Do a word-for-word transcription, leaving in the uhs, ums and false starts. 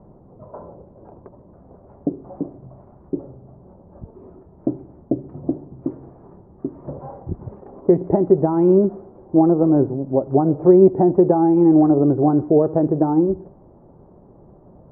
Here's pentadiene. One of them is what one three pentadiene and one of them is one four pentadiene.